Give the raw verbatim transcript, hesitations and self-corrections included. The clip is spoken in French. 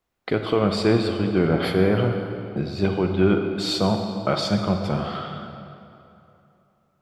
quatre-vingt-seize rue de la Fère, zéro deux, cent à Saint-Quentin